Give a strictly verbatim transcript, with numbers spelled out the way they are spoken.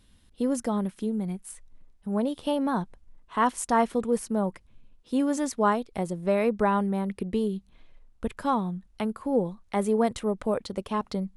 He was gone a few minutes, and when he came up, half stifled with smoke, he was as white as a very brown man could be, but calm and cool as he went to report to the captain.